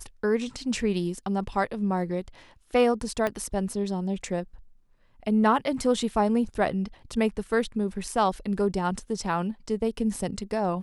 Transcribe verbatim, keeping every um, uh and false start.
urgent entreaties on the part of Margaret failed to start the Spencers on their trip, and not until she finally threatened to make the first move herself and go down to the town did they consent to go.